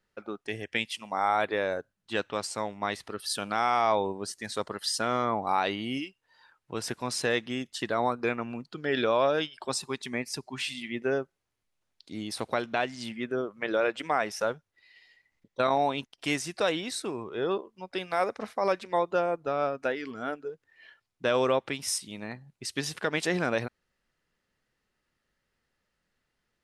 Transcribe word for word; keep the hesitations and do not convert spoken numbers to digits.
de repente numa área de atuação mais profissional, você tem sua profissão, aí você consegue tirar uma grana muito melhor e, consequentemente, seu custo de vida e sua qualidade de vida melhora demais, sabe? Então, em quesito a isso, eu não tenho nada para falar de mal da, da, da Irlanda, da Europa em si, né? Especificamente a Irlanda. A Irlanda